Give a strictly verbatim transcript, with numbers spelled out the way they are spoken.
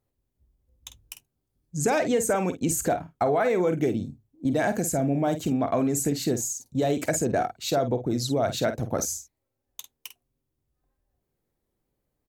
Za a iya samun iska a wayewar gari idan aka samu makin ma'aunin Celsius ya yi ƙasa da sha bakwai zuwa sha takwas.